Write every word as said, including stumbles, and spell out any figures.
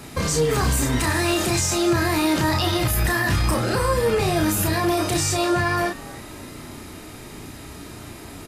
死を伝えてしまえばいつかこの夢は覚めてしまう